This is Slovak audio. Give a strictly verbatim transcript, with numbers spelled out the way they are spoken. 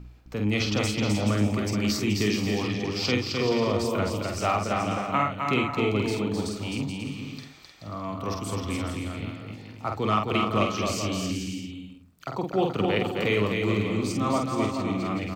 Ten nešťastný moment, keď si myslíte, že môžete všetko a stratíte zábran akejkoľvek súvislosti, trošku sa zlínajú. Ako napríklad, že si ako quarterback Caleb Williams nalakujete na nech